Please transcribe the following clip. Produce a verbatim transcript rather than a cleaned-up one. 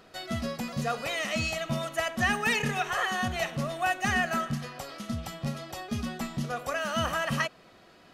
زوي المتتوي الروحاني